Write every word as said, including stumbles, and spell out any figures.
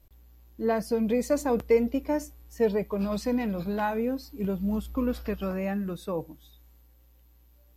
Las sonrisas auténticas se reconocen en los labios y los músculos que rodean los ojos.